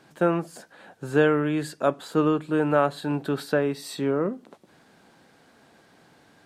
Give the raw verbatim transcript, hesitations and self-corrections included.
There is absolutely nothing to say, sir.